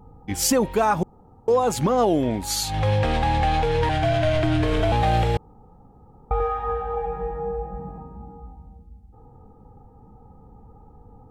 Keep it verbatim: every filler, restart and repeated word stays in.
Seu carro em boas mãos.